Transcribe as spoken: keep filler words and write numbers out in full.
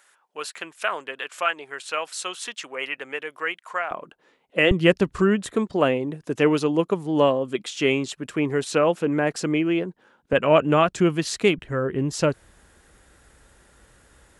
was confounded at finding herself so situated amid a great crowd, and yet the prudes complained that there was a look of love exchanged between herself and Maximilian that ought not to have escaped her in such